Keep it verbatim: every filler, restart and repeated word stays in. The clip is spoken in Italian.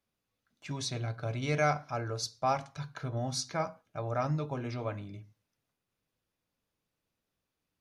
Chiuse la carriera allo Spartak Mosca lavorando con le giovanili.